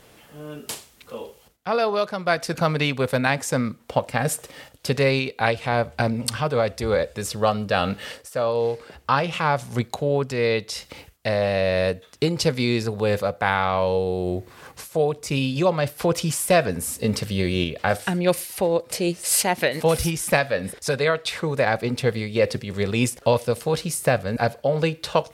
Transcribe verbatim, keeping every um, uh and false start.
And go. Hello, welcome back to Comedy with an Accent podcast. Today I have, um, how do I do it? This rundown. So I have recorded uh, interviews with about forty, you are my forty-seventh interviewee. I've, I'm your forty-seventh. forty-seventh. So there are two that I've interviewed yet to be released. Of the forty-seven, I've only talked